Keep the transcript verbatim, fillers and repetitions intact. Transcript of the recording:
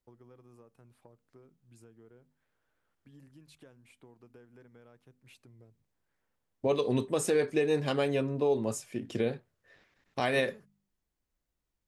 algıları da zaten farklı bize göre. Bir ilginç gelmişti, orada devleri merak etmiştim ben. Bu arada unutma sebeplerinin hemen yanında olması fikri. Hani